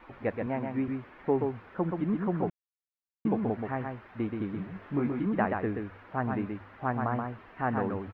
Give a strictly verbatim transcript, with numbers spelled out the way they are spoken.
gạch ngang duy phone không chín không một một một hai địa chỉ mười chín Đại Từ Hoàng Liệt Hoàng Mai Hà Nội.